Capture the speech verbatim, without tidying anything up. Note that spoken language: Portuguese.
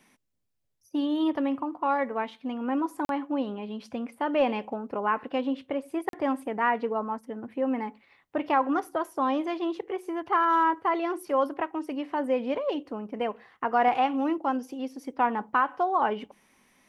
Sim, eu também concordo. Acho que nenhuma emoção é ruim. A gente tem que saber, né, controlar, porque a gente precisa ter ansiedade, igual mostra no filme, né? Porque algumas situações a gente precisa estar tá, tá ali ansioso para conseguir fazer direito, entendeu? Agora, é ruim quando se- isso se torna patológico.